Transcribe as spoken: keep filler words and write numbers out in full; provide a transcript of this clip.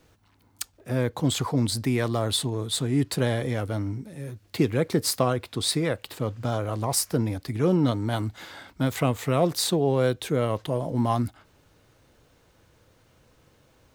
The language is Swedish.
eh, konstruktionsdelar så, så är ju trä även eh, tillräckligt starkt och segt för att bära lasten ner till grunden. Men, men framförallt så eh, tror jag att om man